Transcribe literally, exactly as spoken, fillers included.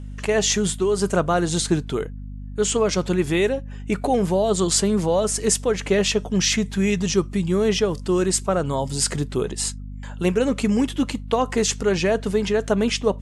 Cast Os doze Trabalhos do Escritor. Eu sou a J. Oliveira e, com voz ou sem voz, esse podcast é constituído de opiniões de autores para novos escritores. Lembrando que muito do que toca este projeto vem diretamente do